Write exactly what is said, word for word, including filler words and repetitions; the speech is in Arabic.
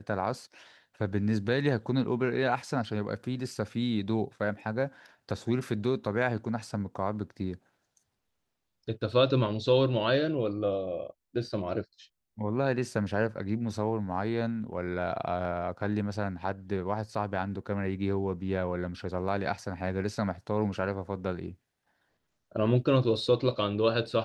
بتاع العصر. فبالنسبة لي هتكون الأوبر إيه أحسن، عشان يبقى فيه لسه فيه ضوء، فاهم حاجة؟ تصوير في الضوء الطبيعي هيكون أحسن من القاعات بكتير. اتفقت مع مصور معين ولا لسه ما عرفتش؟ والله لسه مش عارف أجيب مصور معين، ولا آه، أكلم مثلا حد واحد صاحبي عنده كاميرا يجي هو بيها، ولا مش هيطلع لي أحسن حاجة. لسه محتار ومش عارف أفضل إيه. انا ممكن اتوسط لك عند واحد